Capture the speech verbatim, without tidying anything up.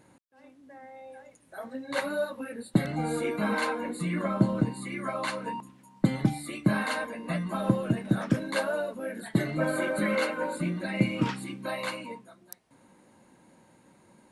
I'm in love with a stripper. She poppin', she rollin', she rollin'. She climbin' that pole, and I'm in love with a stripper. She trippin', she playin', she playin'.